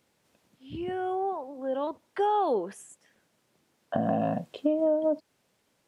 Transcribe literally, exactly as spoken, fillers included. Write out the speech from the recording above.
You little ghost. Uh, cute.